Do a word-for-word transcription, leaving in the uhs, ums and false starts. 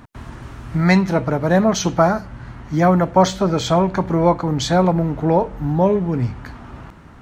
Mentre preparem el sopar, hi ha una posta de sol que provoca un cel amb un color molt bonic.